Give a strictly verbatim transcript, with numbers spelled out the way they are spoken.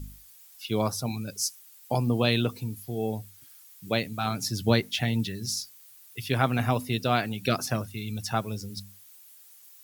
if you are someone that's on the way looking for weight imbalances, weight changes, if you're having a healthier diet and your gut's healthier, your metabolism's